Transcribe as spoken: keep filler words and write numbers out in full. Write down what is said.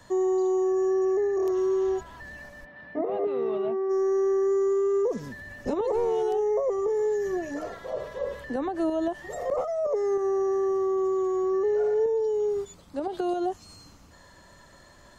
Gamagula. Gamagula.